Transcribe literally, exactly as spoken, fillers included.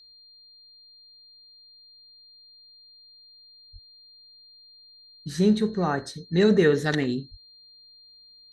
Gente, o plot. Meu Deus, amei.